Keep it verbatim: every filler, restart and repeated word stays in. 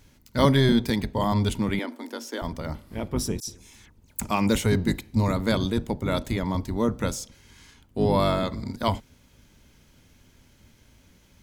Ja, du tänker på anders norén punkt se antar jag. Ja, precis. Anders har ju byggt några väldigt populära teman till WordPress. Och ja...